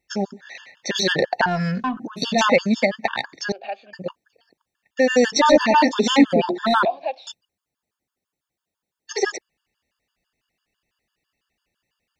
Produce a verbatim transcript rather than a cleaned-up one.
出，就是嗯，我记得很明显的打，就是他是那个，对对，就是他是主线主，然后他。